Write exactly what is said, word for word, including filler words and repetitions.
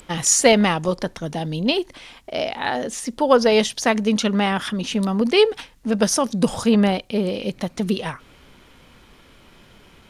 מעשה מהוות הטרדה מינית. הסיפור הזה יש פסק דין של מאה וחמישים עמודים, ובסוף דוחים את התביעה.